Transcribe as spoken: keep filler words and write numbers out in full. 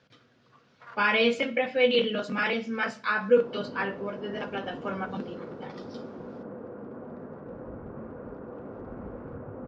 Parecen preferir los mares más abruptos al borde de la plataforma continental.